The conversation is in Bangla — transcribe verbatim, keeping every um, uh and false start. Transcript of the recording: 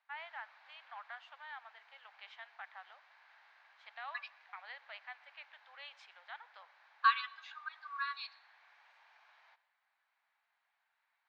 প্রায় রাত্রি নটার সময় আমাদেরকে লোকেশন পাঠালো। সেটাও মানে আমাদের এখান থেকে একটু দূরেই ছিল, জানো তো। আর এত সময় তোমরা